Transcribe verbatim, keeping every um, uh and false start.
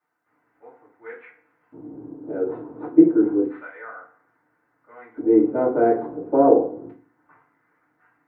both of which, as speakers would say, are going to be tough acts to follow.